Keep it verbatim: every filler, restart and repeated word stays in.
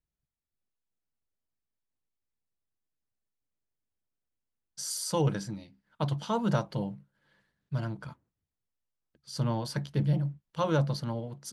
そうですね。あと、パブだと、まあなんか、その、さっき言ったみたいに、パブだとそのおつ、